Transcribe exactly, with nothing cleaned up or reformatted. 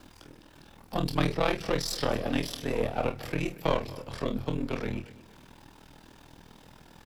Ond mae rhai rhwystrau yn eu lle ar y prif ffordd rhwng Hwngari